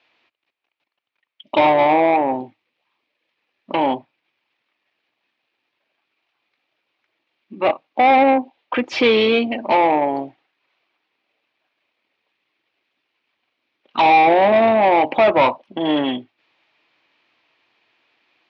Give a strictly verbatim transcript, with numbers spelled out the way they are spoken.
어. 어. 뭐 어 그치. 어. 어 펄벅. 음.